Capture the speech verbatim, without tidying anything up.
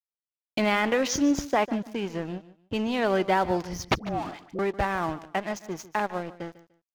In Anderson's second season, he nearly doubled his point, rebound, and assist averages.